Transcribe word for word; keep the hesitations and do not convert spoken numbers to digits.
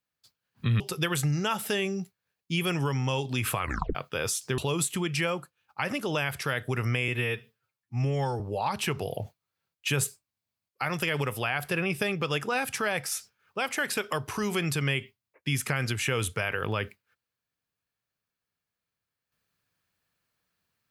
Mm-hmm. There was nothing even remotely fun about this. They're close to a joke. I think a laugh track would have made it more watchable. Just, I don't think I would have laughed at anything, but like laugh tracks, laugh tracks are proven to make these kinds of shows better. Like,